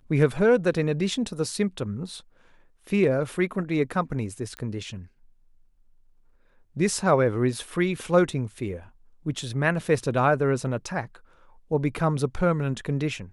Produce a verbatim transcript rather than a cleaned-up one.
We have heard that in addition to the symptoms, fear frequently accompanies this condition. This, however, is free-floating fear, which is manifested either as an attack or becomes a permanent condition.